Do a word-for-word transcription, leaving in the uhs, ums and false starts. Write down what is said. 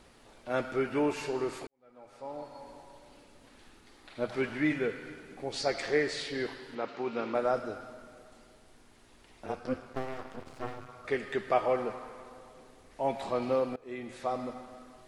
Un peu d'eau sur le front d'un enfant, un peu d'huile consacrée sur la peau d'un malade, un peu de terre, quelques paroles entre un homme et une femme